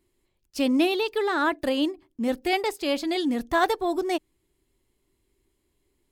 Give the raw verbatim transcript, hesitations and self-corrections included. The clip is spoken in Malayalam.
ചെന്നൈയിലേക്കുള്ള ആ ട്രെയിൻ നിർത്തേണ്ട സ്റ്റേഷനിൽ നിർത്താതെ പോകുന്നേ.